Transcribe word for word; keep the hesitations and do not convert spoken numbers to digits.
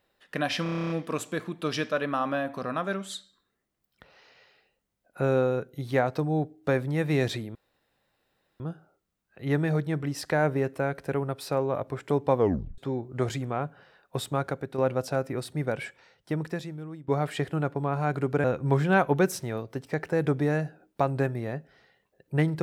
k našemu prospěchu to, že tady máme koronavirus? Já tomu pevně věřím. Je mi hodně blízká věta, kterou napsal apoštol Pavel tu do Říma, osmá kapitola, dvacátý osmý verš. Těm, kteří milují Boha, všechno napomáhá k dobré. Možná obecně, jo, teďka k té době pandemie, není to